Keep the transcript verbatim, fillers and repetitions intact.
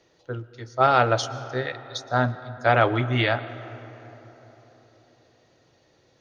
Pel que fa a l'assumpte, estan, encara avui dia